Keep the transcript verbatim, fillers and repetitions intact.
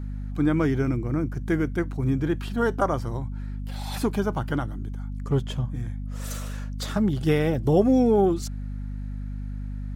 분야 뭐 이러는 거는 그때그때 본인들의 필요에 따라서 계속해서 바뀌어 나갑니다. 그렇죠. 예. 참 이게 너무